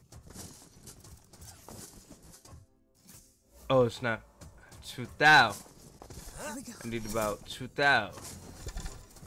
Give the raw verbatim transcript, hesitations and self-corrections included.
Oh, it's not two thousand. I need about two thousand.